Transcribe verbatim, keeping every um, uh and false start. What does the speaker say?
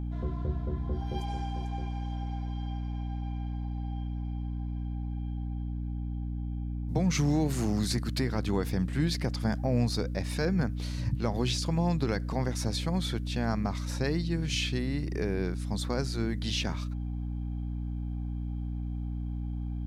Bonjour, vous écoutez Radio F M plus, quatre-vingt-onze F M. L'enregistrement de la conversation se tient à Marseille chez euh, Françoise Guichard.